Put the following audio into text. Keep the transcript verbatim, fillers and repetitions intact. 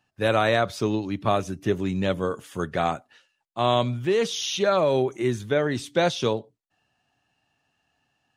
that I absolutely positively never forgot. Um, this show is very special